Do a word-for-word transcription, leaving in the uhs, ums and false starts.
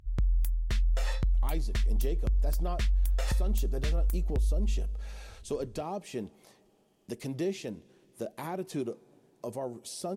Isaac and Jacob. That's not sonship. That does not equal sonship. So adoption, the condition, the attitude of our son